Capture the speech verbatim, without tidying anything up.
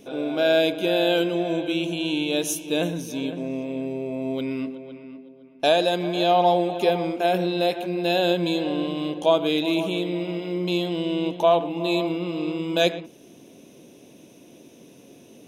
ما كانوا به يستهزئون ألم يروا كم أهلكنا من قبلهم من قرن مكناهم